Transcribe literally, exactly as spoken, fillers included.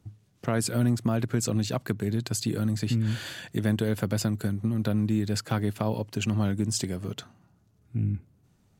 Price-Earnings-Multiples auch nicht abgebildet, dass die Earnings sich mhm. eventuell verbessern könnten und dann die das K G V optisch nochmal günstiger wird. Mhm.